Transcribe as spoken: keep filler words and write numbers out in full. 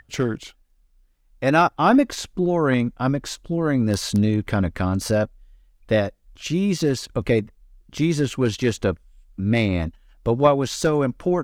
church. And I, I'm exploring, I'm exploring this new kind of concept that Jesus, okay, Jesus was just a man, but what was so important